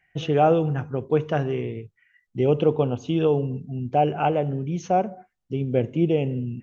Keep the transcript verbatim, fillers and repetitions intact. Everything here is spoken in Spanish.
llegado unas propuestas de, de otro conocido, un, un tal Alan Urizar, de invertir en,